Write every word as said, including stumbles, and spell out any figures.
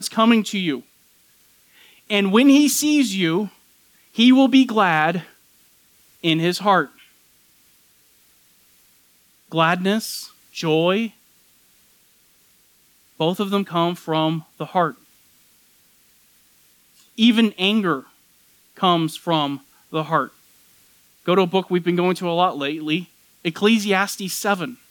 coming to you. And when he sees you, he will be glad in his heart. Gladness, joy, both of them come from the heart. Even anger comes from the heart. Go to a book we've been going to a lot lately, Ecclesiastes seven.